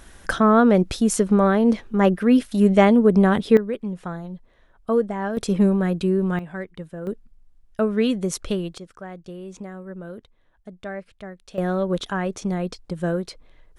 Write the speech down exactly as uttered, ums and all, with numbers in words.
calm and peace of mind, my grief you then would not here written find. O thou to whom I do my heart devote, O read this page of glad days now remote, a dark, dark tale which I tonight devote,